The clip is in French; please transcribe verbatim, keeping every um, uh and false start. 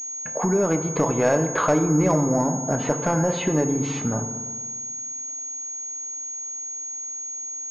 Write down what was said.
La couleur éditoriale trahit néanmoins un certain nationalisme.